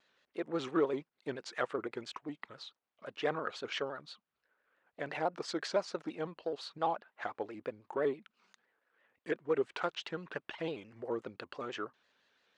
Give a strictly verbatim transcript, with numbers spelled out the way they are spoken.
It was really, in its effort against weakness, a generous assurance, and had the success of the impulse not happily been great, it would have touched him to pain more than to pleasure.